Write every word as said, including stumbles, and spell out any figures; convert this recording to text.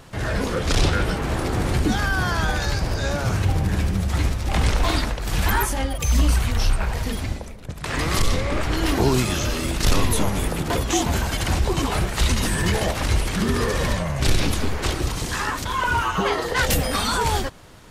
Cel jest już aktywny. Ujrzyj to, co niewidoczne.